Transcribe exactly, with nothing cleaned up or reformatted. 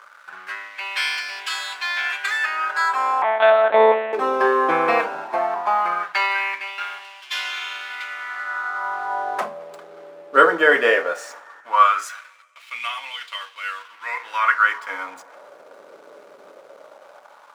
Reverend Gary Davis was a phenomenal guitar player, wrote a lot of great tunes.